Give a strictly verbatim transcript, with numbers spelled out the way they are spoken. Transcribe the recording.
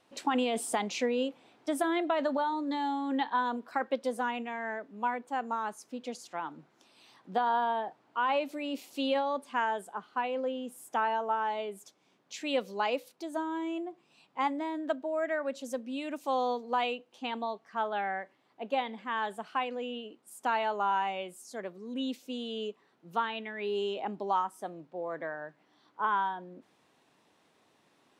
twentieth century, designed by the well-known um, carpet designer Martha Maas Fieterstrom. The ivory field has a highly stylized tree of life design, and then the border, which is a beautiful light camel color, again has a highly stylized sort of leafy, vinery, and blossom border. Um,